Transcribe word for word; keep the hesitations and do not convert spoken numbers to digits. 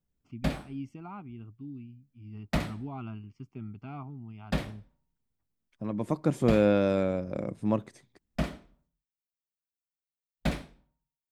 تبيع اي سلعه بياخدوه يدربوه على السيستم بتاعهم ويعلموه. انا بفكر في في ماركتينج.